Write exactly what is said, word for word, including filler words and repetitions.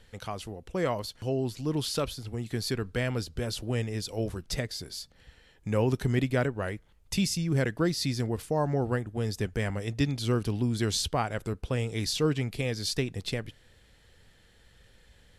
in college football playoffs holds little substance when you consider Bama's best win is over Texas. No, the committee got it right. T C U had a great season with far more ranked wins than Bama and didn't deserve to lose their spot after playing a surging Kansas State in the championship.